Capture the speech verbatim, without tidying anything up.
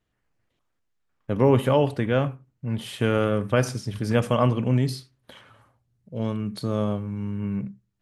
Ja, Bro, ich auch, Digga. Und ich äh, weiß es nicht, wir sind ja von anderen Unis. Und ähm,